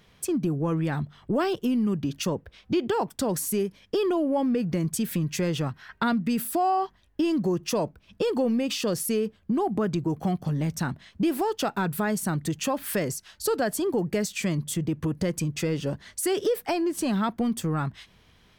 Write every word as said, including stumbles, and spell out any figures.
thing dey worry am why e no dey chop. The dog talk say e no wan make dem thief im treasure, and before e go chop, e go make sure say nobody go come collect am. The vulture advise am to chop first so that e go get strength to dey protect im treasure. Say if anything happen to am,